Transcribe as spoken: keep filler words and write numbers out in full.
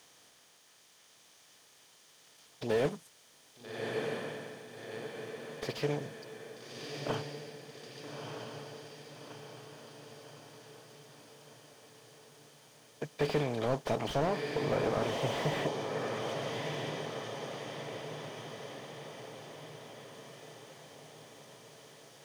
ليه؟ لكن آه. التكن اللي هو بتاع المصارعة ولا يعني